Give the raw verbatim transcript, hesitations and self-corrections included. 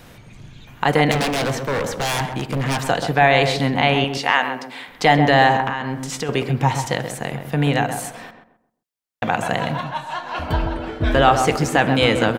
I don't know many other sports where you can have such a variation in age and gender and still be competitive. So for me, that's about sailing. The last six or seven years I've